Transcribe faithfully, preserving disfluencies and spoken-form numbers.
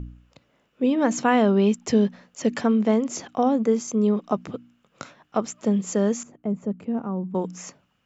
we must find A way to circumvent all these new op obstacles and secure our votes